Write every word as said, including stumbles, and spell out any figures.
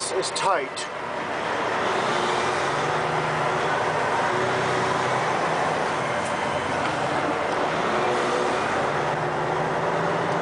is tight.